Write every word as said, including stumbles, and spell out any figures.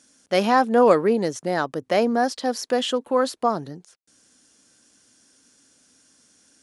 They have no arenas now, but they must have special correspondents.